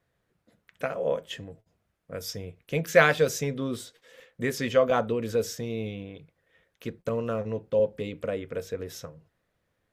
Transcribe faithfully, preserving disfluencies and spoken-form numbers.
Tá ótimo. Assim, quem que você acha assim dos desses jogadores assim que estão no top aí para ir para a seleção?